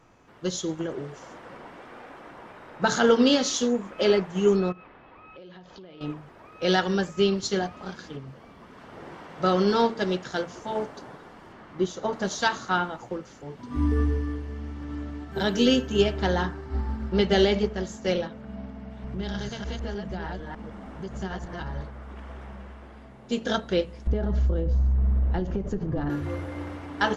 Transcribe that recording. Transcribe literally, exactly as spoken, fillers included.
ושוב לעוף. בחלומי אשוב אל הדיונות, אל הסלעים, אל הרמזים של הפרחים. בעונות המתחלפות, בשעות השחר החולפות. רגלי תהיה קלה, מדלגת על סלע, מרחפת על גל, בצד גל. תתרפק, תרפרף, על קצב גל, על